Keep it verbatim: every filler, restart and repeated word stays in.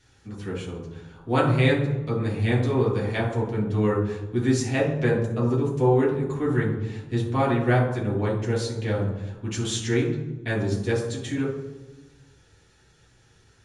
The threshold. One hand on the handle of the half-open door, with his head bent a little forward and quivering, his body wrapped in a white dressing gown, which was straight and as destitute of